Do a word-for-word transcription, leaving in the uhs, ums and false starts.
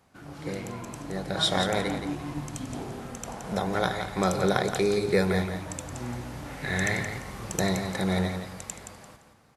Ok, giờ ta xóa ra đi, đóng lại, mở lại cái đường này. Đấy, đây thằng này này.